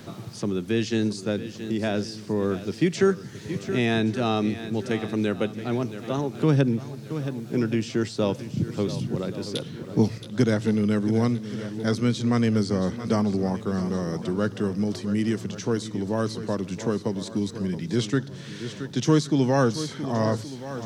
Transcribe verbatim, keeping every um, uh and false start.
some of the visions that he has for the future, and um, we'll take it from there. But I want Donald, go ahead and go ahead and introduce yourself post what I just said. Well, good afternoon, everyone. As mentioned, my name is uh, Donald Walker. I'm uh, Director of Multimedia for Detroit School of Arts, a part of Detroit Public Schools Community District. Detroit School of Arts. Uh,